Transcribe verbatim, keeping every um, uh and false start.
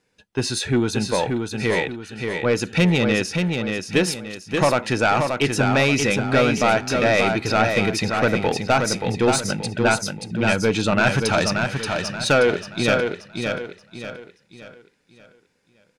This is who was involved. Who was involved. Period. Period. Whereas opinion Whereas is, opinion is this, this product is out. Product it's, is amazing. It's amazing. Go and buy it today because I think it's incredible. That's endorsement. That's you know verges on advertising. So you know you know you know you know.